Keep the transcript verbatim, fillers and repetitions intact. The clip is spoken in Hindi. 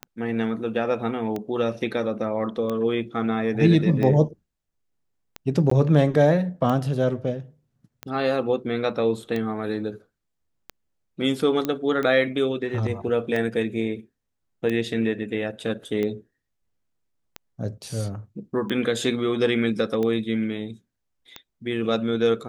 महीना मतलब ज्यादा था ना, वो पूरा सिखाता था, और तो और वही खाना ये दे भाई ये तो देते थे। बहुत ये तो बहुत महंगा है, पाँच हजार रुपये। हाँ यार, बहुत महंगा था उस टाइम हमारे इधर। मीन्स वो मतलब पूरा डाइट भी वो देते थे, हाँ। पूरा प्लान करके सजेशन देते थे अच्छे अच्छे। अच्छा। प्रोटीन का शेक भी उधर ही मिलता था, वही जिम में। फिर बाद में उधर